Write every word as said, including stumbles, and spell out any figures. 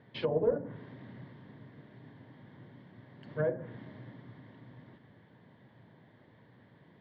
shoulder, right?